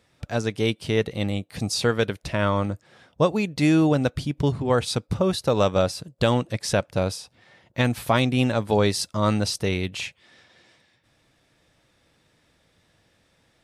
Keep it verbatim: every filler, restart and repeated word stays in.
as a gay kid in a conservative town, what we do when the people who are supposed to love us don't accept us, and finding a voice on the stage.